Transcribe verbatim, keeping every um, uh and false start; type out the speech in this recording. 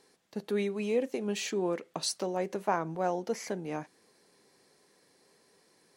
Dydw i wir ddim yn siŵr os dylai dy fam weld y lluniau.